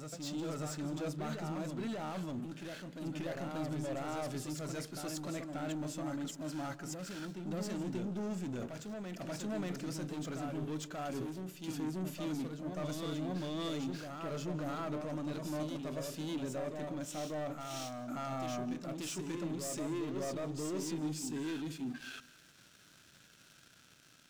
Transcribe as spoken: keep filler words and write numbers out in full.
assim, onde, assim, onde as marcas mais brilhavam, em criar campanhas, em criar campanhas memoráveis, em fazer as pessoas se conectarem emocionalmente com as marcas. Então, assim, eu não tenho, então, assim, eu não tenho dúvida. A partir do momento que, você, do momento que você tem, por exemplo, um Boticário que fez um filme, que contava a história de uma mãe, que era julgada pela maneira como ela tratava a filha, dela ter começado a, a, a ter chupeta muito cedo, a dar doce muito cedo, enfim.